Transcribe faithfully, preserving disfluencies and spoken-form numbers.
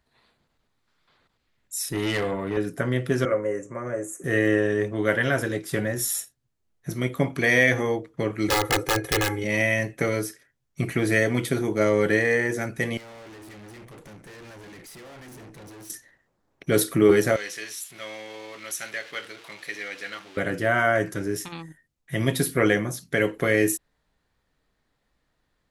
Sí, obvio, yo también pienso lo mismo. Es, eh, jugar en las selecciones es muy complejo por la falta de entrenamientos. Inclusive muchos jugadores han tenido lesiones importantes en las selecciones, entonces los clubes a veces no, no están de acuerdo con que se vayan a jugar allá, entonces Mm. hay muchos problemas, pero pues